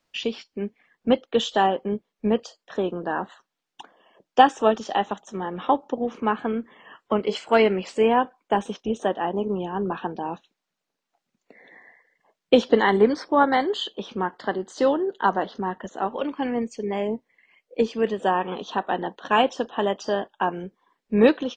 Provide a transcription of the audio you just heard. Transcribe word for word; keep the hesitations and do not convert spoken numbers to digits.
Schichten mitgestalten, mitprägen darf. Das wollte ich einfach zu meinem Hauptberuf machen und ich freue mich sehr, dass ich dies seit einigen Jahren machen darf. Ich bin ein lebensfroher Mensch, ich mag Traditionen, aber ich mag es auch unkonventionell. Ich würde sagen, ich habe eine breite Palette an Möglichkeiten,